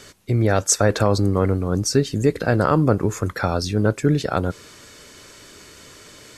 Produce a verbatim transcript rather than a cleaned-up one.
Im Jahr zweitausendneunundneunzig wirkt eine Armbanduhr von Casio natürlich anerkannt.